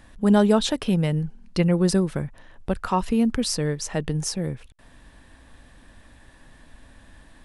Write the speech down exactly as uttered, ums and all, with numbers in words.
When Alyosha came in, dinner was over, but coffee and preserves had been served.